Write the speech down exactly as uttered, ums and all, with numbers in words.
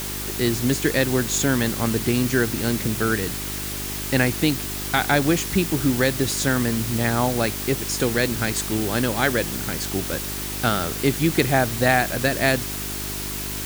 is Mister Edwards' sermon on the danger of the unconverted. And I think, I, I wish people who read this sermon now, like if it's still read in high school, I know I read it in high school, but uh, if you could have that, that adds